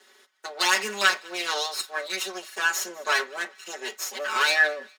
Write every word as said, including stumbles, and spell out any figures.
The wagon-like wheels were usually fastened by wood pivots and iron